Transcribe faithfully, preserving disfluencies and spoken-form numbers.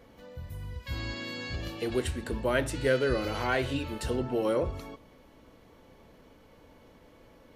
in which we combine together on a high heat until a boil.